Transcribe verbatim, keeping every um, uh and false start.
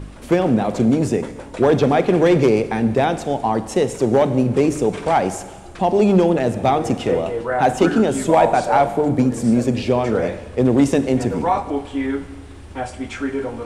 Film now to music, where Jamaican reggae and dancehall artist Rodney Basil Price, popularly known as Bounty Killer, has taken a swipe at Afrobeats music genre in a recent interview. And the rock wool cube has to be treated a little